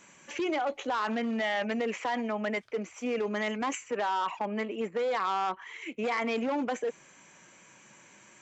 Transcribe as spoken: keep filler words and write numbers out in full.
فيني اطلع من من الفن ومن التمثيل ومن المسرح ومن الاذاعه. يعني اليوم بس